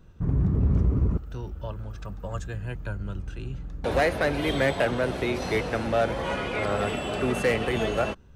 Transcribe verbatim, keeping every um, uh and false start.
तो ऑलमोस्ट हम पहुंच गए हैं टर्मिनल थ्री। तो गाइस फाइनली मैं terminal three get number two से एंट्री लूँगा।